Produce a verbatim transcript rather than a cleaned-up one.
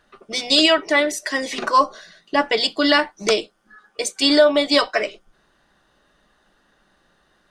The New York Times calificó la película de "estilo mediocre".